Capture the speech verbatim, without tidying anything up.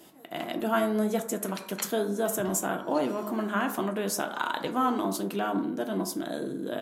Du har en jätte, jättevacker tröja. Så är man så här, oj, var kommer den här ifrån? Och du är så här, ah, det var någon som glömde den hos mig.